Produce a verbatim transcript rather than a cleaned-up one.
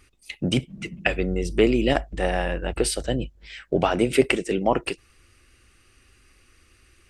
دي بتبقى بالنسبة لي لا، ده ده قصة تانية. وبعدين فكرة الماركت